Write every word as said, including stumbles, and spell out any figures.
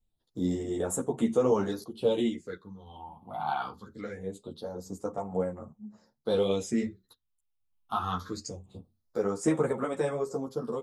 Y hace poquito lo volví a escuchar y fue como, wow, ¿por qué lo dejé de escuchar? Si está tan bueno. Pero sí, ajá, justo. Pero sí, por ejemplo, a mí también me gusta mucho el rock.